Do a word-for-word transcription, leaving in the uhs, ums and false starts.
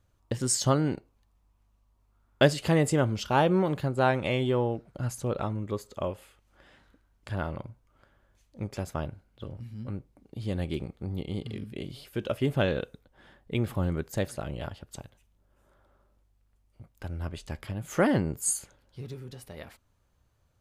es ist schon, also ich kann jetzt jemandem schreiben und kann sagen, ey, yo, hast du heute Abend Lust auf, keine Ahnung, ein Glas Wein, so, mhm. und hier in der Gegend. Ich, ich würde auf jeden Fall, irgendeine Freundin würde safe sagen, ja, ich habe Zeit. Dann habe ich da keine Friends. Ja, du würdest da ja